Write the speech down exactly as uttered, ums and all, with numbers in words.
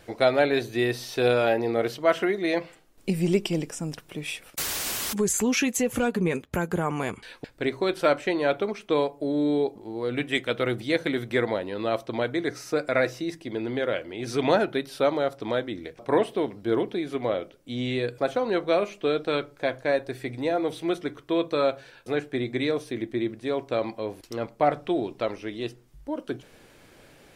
У канале здесь Нинор Исабашвили и великий Александр Плющев. Вы слушаете фрагмент программы. Приходит сообщение о том, что у людей, которые въехали в Германию на автомобилях с российскими номерами, изымают эти самые автомобили. Просто берут и изымают. И сначала мне показалось, что это какая-то фигня. Ну, в смысле, кто-то, знаешь, перегрелся или перебдел там в порту. Там же есть порты.